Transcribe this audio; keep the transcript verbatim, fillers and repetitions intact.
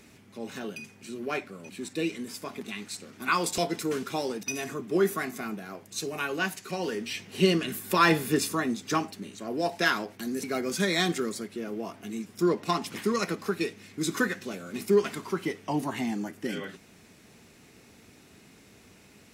called Helen. She was a white girl. She was dating this fucking gangster. And I was talking to her in college, and then her boyfriend found out. So when I left college, him and five of his friends jumped me. So I walked out, and this guy goes, hey, Andrew. I was like, yeah, what? And he threw a punch, but threw it like a cricket. He was a cricket player, and he threw it like a cricket overhand like thing.